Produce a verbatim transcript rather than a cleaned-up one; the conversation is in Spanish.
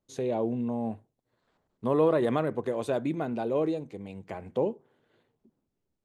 sé, aún no, no logra llamarme, porque, o sea, vi Mandalorian, que me encantó,